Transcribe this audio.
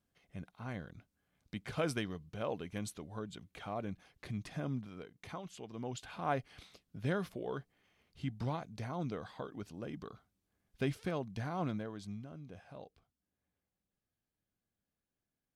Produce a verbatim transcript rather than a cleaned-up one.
and iron, because they rebelled against the words of God and contemned the counsel of the Most High. Therefore he brought down their heart with labor. They fell down, and there was none to help.